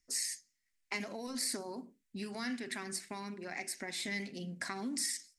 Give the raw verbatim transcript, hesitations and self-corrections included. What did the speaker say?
and also you want to transform your expression in counts